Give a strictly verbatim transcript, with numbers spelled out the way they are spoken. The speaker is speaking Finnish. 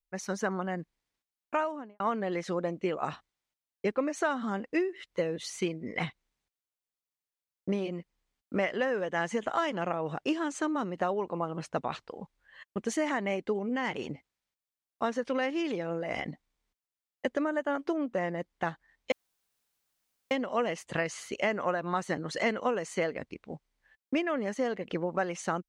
on semmoinen rauhan ja onnellisuuden tila. Ja kun me saadaan yhteys sinne, niin me löydetään sieltä aina rauha. Ihan sama, mitä ulkomaailmassa tapahtuu. Mutta sehän ei tule näin, vaan se tulee hiljalleen. Että me aletaan tunteen, että en ole stressi, en ole masennus, en ole selkäkipu. Minun ja selkäkivun välissä on